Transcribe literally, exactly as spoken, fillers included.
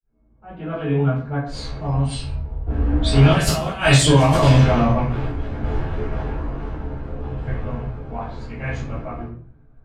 Hay que darle de una, cracks. Vamos. Si no es ahora, es su ahora o nunca la vamos. Perfecto. Guau, es que cae súper fácil.